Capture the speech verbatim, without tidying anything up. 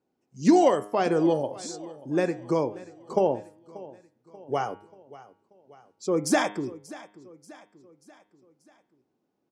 Your fighter lost. Let it go. Call Wilder. So exactly.